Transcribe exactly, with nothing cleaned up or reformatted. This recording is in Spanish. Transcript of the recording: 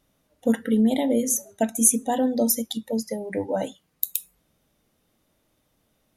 Por primera vez participaron dos equipos de Uruguay.